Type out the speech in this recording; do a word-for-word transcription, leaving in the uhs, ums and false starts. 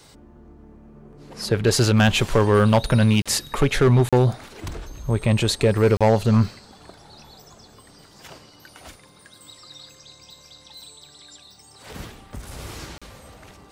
So if this is a matchup where we're not gonna need creature removal, we can just get rid of all of them.